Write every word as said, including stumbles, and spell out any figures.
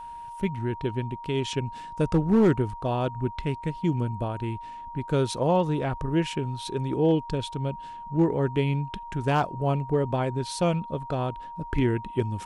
figurative indication that the Word of God would take a human body, because all the apparitions in the Old Testament were ordained to that one whereby the Son of God appeared in the